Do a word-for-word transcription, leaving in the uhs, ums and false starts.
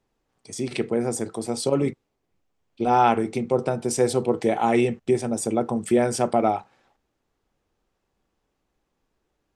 que sí, que puedes hacer cosas solo y claro, y qué importante es eso porque ahí empiezan a hacer la confianza para